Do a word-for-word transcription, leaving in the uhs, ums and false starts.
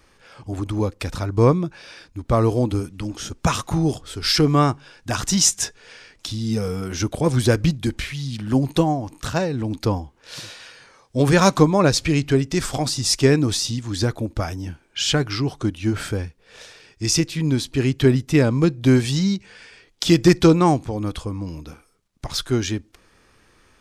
On vous doit quatre albums. Nous parlerons de donc ce parcours, ce chemin d'artiste qui, euh, je crois, vous habite depuis longtemps, très longtemps. On verra comment la spiritualité franciscaine aussi vous accompagne chaque jour que Dieu fait. Et c'est une spiritualité, un mode de vie qui est détonnant pour notre monde. Parce que j'ai